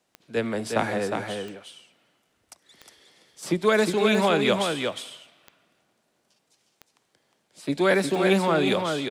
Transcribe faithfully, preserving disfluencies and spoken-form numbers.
del mensaje, del mensaje de, Dios. de Dios. Si tú eres si un, tú eres hijo, un de hijo de Dios, si tú eres si un, tú eres hijo, un de hijo de Dios,